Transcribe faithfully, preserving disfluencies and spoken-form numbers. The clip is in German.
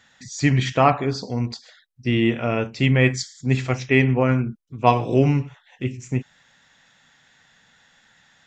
ziemlich stark ist und die äh, Teammates nicht verstehen wollen, warum ich jetzt nicht